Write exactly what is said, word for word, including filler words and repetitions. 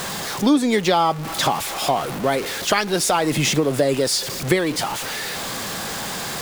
Losing your job, tough, hard, right? Trying to decide if you should go to Vegas, very tough.